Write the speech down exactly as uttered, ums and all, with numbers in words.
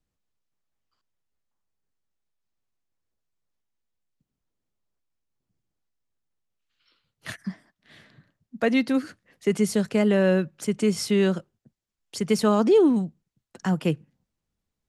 Pas du tout. C'était sur quel... euh, c'était sur... C'était sur ordi ou... Ah, ok.